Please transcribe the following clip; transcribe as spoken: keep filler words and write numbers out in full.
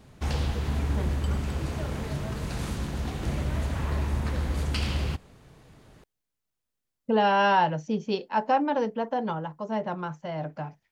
Claro, sí, sí. Acá en Mar del Plata no, las cosas están más cerca.